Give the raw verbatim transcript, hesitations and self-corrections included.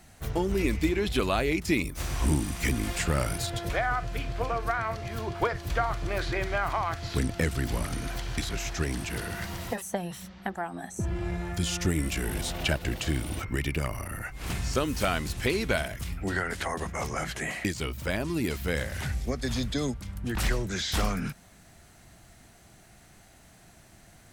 Only in theaters July eighteenth. Who can you trust? There are people around you with darkness in their hearts. When everyone is a stranger. You're safe, I promise. The Strangers, Chapter two, rated R. Sometimes payback. We gotta talk about Lefty. Is a family affair. What did you do? You killed his son.